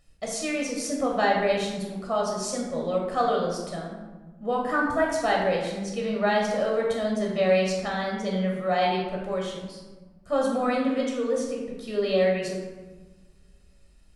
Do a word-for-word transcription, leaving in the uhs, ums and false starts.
A series of simple vibrations will cause a simple or colorless tone, while complex vibrations, giving rise to overtones of various kinds and in a variety of proportions, cause more individualistic peculiarities of